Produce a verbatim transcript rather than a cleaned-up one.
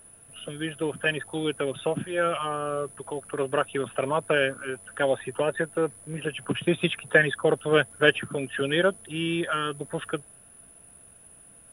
съм виждал в тенис клубовете в София, а доколкото разбрах и в страната е, е такава ситуацията. Мисля, че почти всички тенис кортове вече функционират и а, допускат